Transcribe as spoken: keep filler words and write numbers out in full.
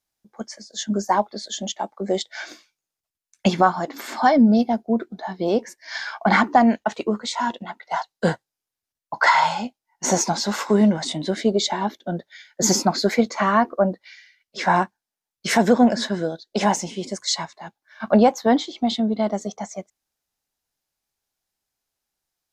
geputzt, es ist schon gesaugt, es ist schon Staub gewischt. Ich war heute voll mega gut unterwegs und habe dann auf die Uhr geschaut und habe gedacht, äh, okay, es ist noch so früh und du hast schon so viel geschafft und es ist noch so viel Tag und ich war, die Verwirrung ist verwirrt. Ich weiß nicht, wie ich das geschafft habe. Und jetzt wünsche ich mir schon wieder, dass ich das jetzt